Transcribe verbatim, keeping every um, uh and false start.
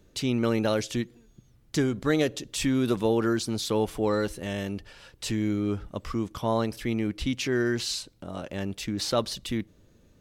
million dollars to to bring it to the voters and so forth, and to approve calling three new teachers uh, and to substitute